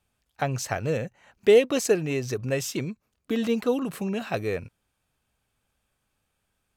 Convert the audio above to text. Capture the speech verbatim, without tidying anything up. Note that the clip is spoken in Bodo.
आं सानो बे बोसोरनि जोबनायसिम बिल्डिंखौ लुफुंनो हागोन।